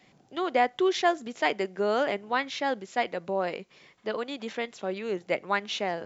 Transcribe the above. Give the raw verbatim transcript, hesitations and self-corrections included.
no, there are two shells beside the girl and one shell beside the boy. The only difference for you is that one shell